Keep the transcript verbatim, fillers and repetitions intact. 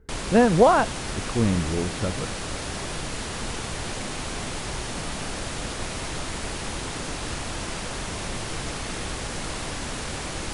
Then what? exclaimed Little Shepherd.